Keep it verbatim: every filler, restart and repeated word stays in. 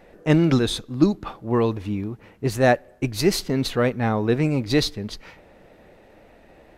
endless loop worldview is that existence right now, living existence,